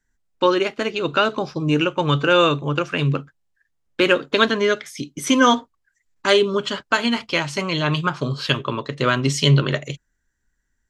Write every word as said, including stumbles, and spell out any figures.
Podría estar equivocado y confundirlo con otro, con otro framework, pero tengo entendido que sí. Si no, hay muchas páginas que hacen la misma función, como que te van diciendo, mira,